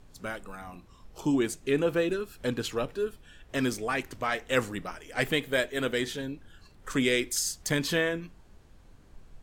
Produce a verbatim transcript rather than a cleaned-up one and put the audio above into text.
background who is innovative and disruptive and is liked by everybody. I think that innovation creates tension